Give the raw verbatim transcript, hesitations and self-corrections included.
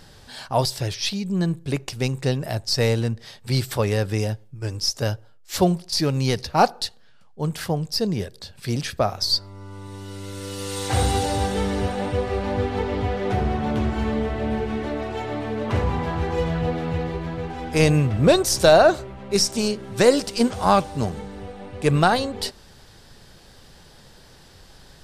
aus verschiedenen Blickwinkeln erzählen, wie Feuerwehr Münster funktioniert hat und funktioniert. Viel Spaß! In Münster ist die Welt in Ordnung. Gemeint